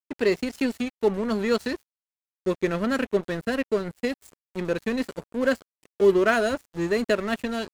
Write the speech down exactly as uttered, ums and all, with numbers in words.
predecir sí o sí como unos dioses, porque nos van a recompensar con sets, inversiones oscuras o doradas de Data International